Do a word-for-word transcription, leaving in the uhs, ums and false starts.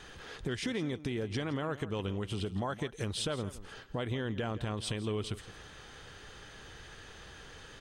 They're shooting at the uh, Gen America building, which is at Market and seventh, right here in downtown Saint Louis. If